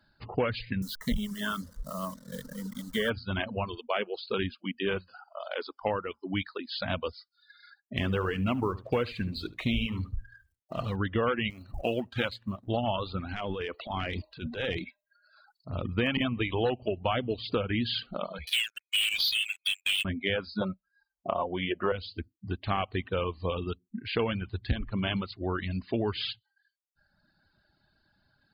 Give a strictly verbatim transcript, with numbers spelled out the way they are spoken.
questions came in, uh, and, and Gadsden at one of the Bible studies we did uh, as a part of the weekly Sabbath. And there were a number of questions that came uh, regarding Old Testament laws and how they apply today. Uh, then in the local Bible studies uh, in Gadsden, uh, we addressed the, the topic of uh, the, showing that the Ten Commandments were in force